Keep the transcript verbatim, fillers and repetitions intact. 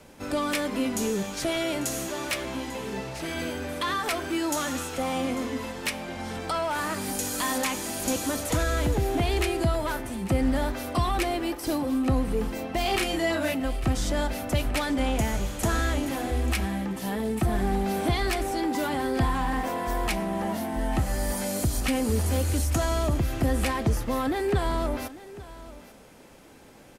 Gonna give you a chance. I hope you understand. Oh, I, I like to take my time. Maybe go out to dinner, or maybe to a movie. Baby, there ain't no pressure. Take one day at a time. Time, time, time, time. And let's enjoy our lives. Can we take it slow? Cause I just wanna know